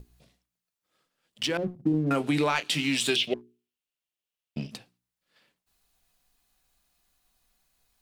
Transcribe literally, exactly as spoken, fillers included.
Just, you know, we like to use this word.